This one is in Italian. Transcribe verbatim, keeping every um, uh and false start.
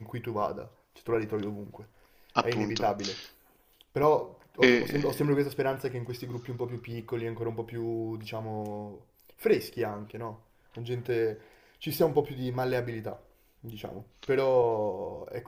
in cui tu vada, cioè tu la ritrovi ovunque, è Appunto. inevitabile. Però ho, ho sempre, ho E sempre questa speranza che in questi gruppi un po' più piccoli, ancora un po' più, diciamo, freschi anche, no? Con gente, ci sia un po' più di malleabilità, diciamo. Però è,